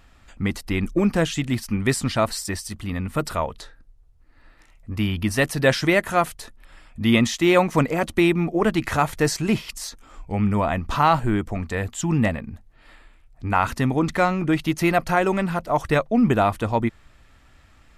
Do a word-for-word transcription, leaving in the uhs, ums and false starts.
mit den unterschiedlichsten Wissenschaftsdisziplinen vertraut. Die Gesetze der Schwerkraft, die Entstehung von Erdbeben oder die Kraft des Lichts, um nur ein paar Höhepunkte zu nennen. Nach dem Rundgang durch die zehn Abteilungen hat auch der unbedarfte Hobby